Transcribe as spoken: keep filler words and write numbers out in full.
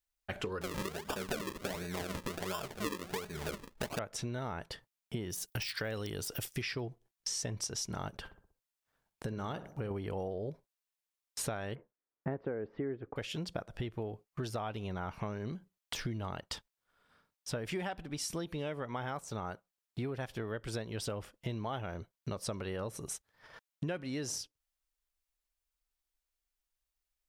already a little bit, so a little bit more normal than that, a little bit further than that. Right, tonight is Australia's official census night. The night where we all say, answer a series of questions about the people residing in our home tonight. So if you happen to be sleeping over at my house tonight, you would have to represent yourself in my home, not somebody else's. Nobody is